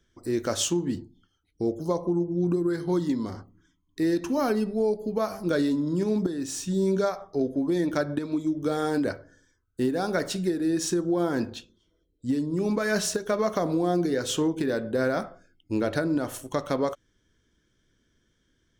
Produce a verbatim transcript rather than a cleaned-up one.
e Kasubi okuva ku luguudo lw'e Hoima etwalibwa okuba nga ye nnyumba esinga okuba enkadde mu Uganda era nga kigereesebwa nti ye nnyumba ya Ssekabaka Mwanga yasookera ddala nga tannafuuka kabaka.